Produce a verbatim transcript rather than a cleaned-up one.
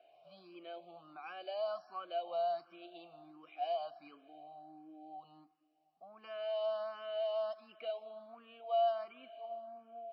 الذين هم على صلواتهم يحافظون أولئك هم الوارثون.